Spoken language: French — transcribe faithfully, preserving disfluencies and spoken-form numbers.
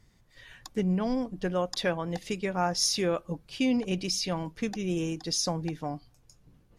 Le nom de l'auteur ne figura sur aucune édition publiée de son vivant.